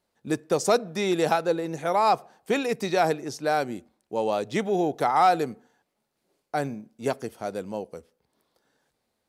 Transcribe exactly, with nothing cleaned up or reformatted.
للتصدي لهذا الانحراف في الاتجاه الإسلامي، وواجبه كعالم أن يقف هذا الموقف.